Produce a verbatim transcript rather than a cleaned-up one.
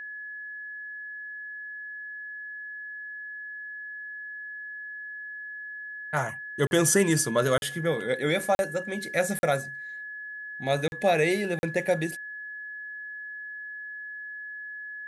Ah, eu pensei nisso, mas eu acho que, meu, eu eu ia falar exatamente essa frase. Mas eu parei, levantei a cabeça.